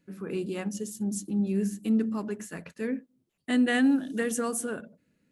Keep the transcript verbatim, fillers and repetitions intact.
for A D M systems in youth in the public sector. And then there's also